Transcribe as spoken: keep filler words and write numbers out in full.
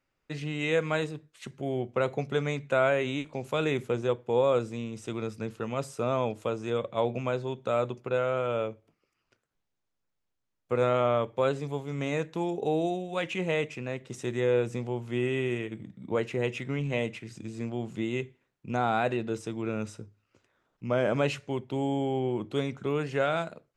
C G I é mais, tipo, para complementar aí, como falei, fazer a pós em segurança da informação, fazer algo mais voltado para para pós-desenvolvimento ou White Hat, né? Que seria desenvolver White Hat e Green Hat, desenvolver na área da segurança. Mas, mas tipo, tu, tu entrou já.